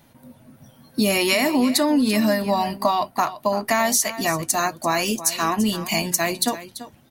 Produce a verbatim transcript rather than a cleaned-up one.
爺爺好鍾意去旺角白布街食油炸鬼炒麵艇仔粥